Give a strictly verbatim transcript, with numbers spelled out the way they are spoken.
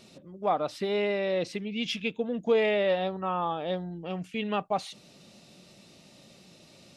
Guarda, se, se mi dici che comunque è, una, è, un, è un film appassionante,